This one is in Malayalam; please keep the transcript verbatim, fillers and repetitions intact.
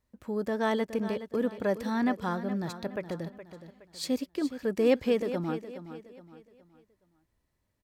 ഭൂതകാലത്തിന്റെ ഒരു പ്രധാന ഭാഗം നഷ്ടപ്പെട്ടത് ശരിക്കും ഹൃദയഭേദകമാണ്.